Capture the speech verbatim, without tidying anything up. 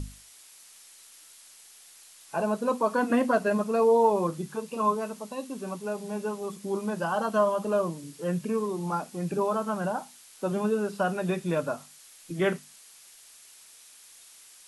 अरे मतलब पकड़ नहीं पाते, मतलब वो दिक्कत क्या हो गया था पता है तुझे? मतलब मैं जब स्कूल में जा रहा था, मतलब एंट्री एंट्री हो रहा था मेरा, तभी मुझे सर ने देख लिया था गेट